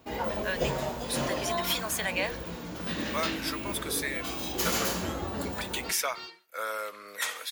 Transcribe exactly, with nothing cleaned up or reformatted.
Euh, des grands groupes sont accusés de financer la guerre. Bah, je pense que c'est un peu plus compliqué que ça. Euh,